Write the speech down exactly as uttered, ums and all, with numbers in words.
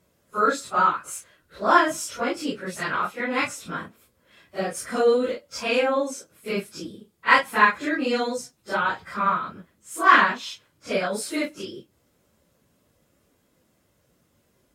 First box, plus twenty percent off your next month. That's code tails fifty at factormeals.com slash tails50.